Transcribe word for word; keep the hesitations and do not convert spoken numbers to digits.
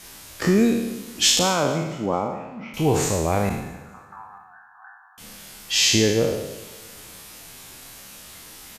que está habituado, estou a falar em chega